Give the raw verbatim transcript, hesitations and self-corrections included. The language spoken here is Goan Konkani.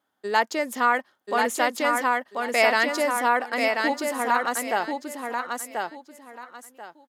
नाल्लाचें झाड, पणसाचें झाड, पेरांचें झाड आनी खूब झाडां आसता.